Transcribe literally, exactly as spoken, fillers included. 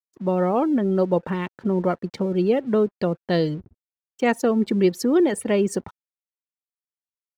បរោនិងនៅបផាក្នុងរដ្ឋ Victoria ដូចតទៅចាសសូមជម្រាបសួរអ្នកស្រីសុ